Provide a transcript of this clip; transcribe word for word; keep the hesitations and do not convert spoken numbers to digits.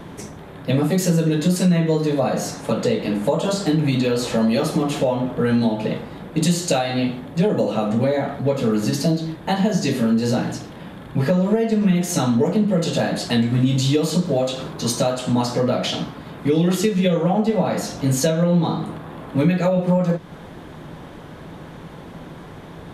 Imafix has a Bluetooth-enabled device for taking photos and videos from your smartphone remotely. It is tiny, durable hardware, water-resistant and has different designs. We have already made some working prototypes and we need your support to start mass production. You will receive your own device in several months. We make our product